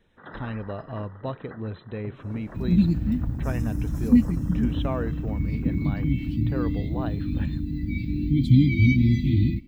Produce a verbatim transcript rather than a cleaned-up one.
kind of a, a bucket list day for me. Please try not to feel too sorry for me in my terrible life.